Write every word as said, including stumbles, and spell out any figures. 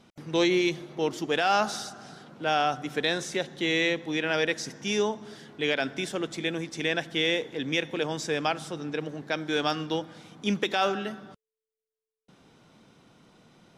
Doy por superadas las diferencias que pudieran haber existido. Le garantizo a los chilenos y chilenas que el miércoles once de marzo tendremos un cambio de mando impecable.